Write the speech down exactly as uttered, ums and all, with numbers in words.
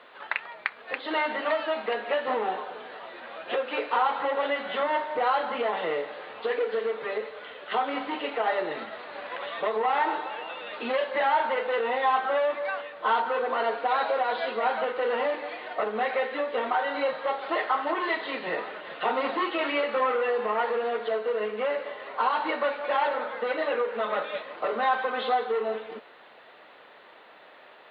पिछले दिनों से गदगद हूं क्योंकि आप लोगों ने जो प्यार दिया है जगह जगह पे, हम इसी के कायल हैं। भगवान ये प्यार देते रहे, आप लोग आप लोग हमारा साथ और आशीर्वाद देते रहे। और मैं कहती हूँ कि हमारे लिए सबसे अमूल्य चीज है, हम इसी के लिए दौड़ रहे, भाग रहे और चलते रहेंगे। आप ये बस प्यार देने में रोकना मत। और मैं आपको विश्वास देना